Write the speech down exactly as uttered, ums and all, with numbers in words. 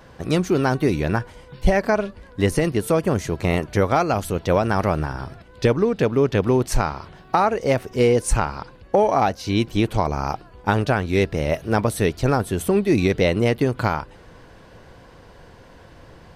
Nyamshu nang tue yu na Tekar listen di sokyong shuken Joga laso Jawa nang ro na w w w dot r f a dot org di to la Ang zhang yue bei na ba sui qian lang su song du yue bei ne dun ka